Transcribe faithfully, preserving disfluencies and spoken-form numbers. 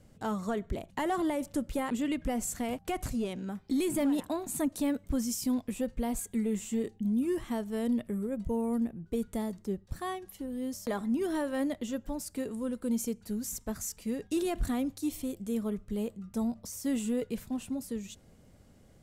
roleplay. Alors Livetopia, je le placerai quatrième. Les amis, voilà. En cinquième position, je place le jeu New Haven Reborn Beta de Prime Furious. Alors New Haven, je pense que vous le connaissez tous parce que il y a Prime qui fait des roleplays dans ce jeu et franchement ce jeu